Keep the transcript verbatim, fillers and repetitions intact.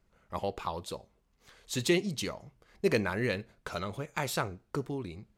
然后跑走。时间一久，那个男人可能会爱上哥布林，